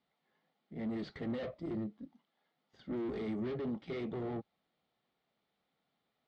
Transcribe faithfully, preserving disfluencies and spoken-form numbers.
and is connected through a ribbon cable